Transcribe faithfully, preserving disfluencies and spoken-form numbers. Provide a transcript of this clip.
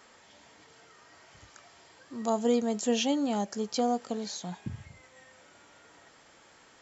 во время движения отлетело колесо